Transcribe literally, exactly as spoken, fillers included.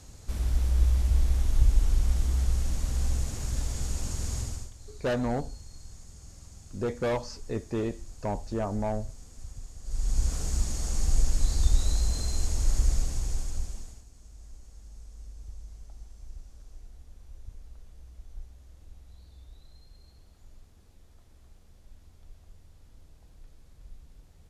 Canot d'écorce était entièrement